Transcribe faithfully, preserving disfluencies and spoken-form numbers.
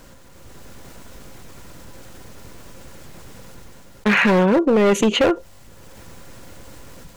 Ajá, ¿me habías dicho?